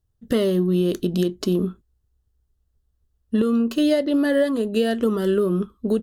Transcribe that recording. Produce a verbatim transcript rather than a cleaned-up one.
pe wiye i dier tim. Lum ki yadi ma rangigi alum alum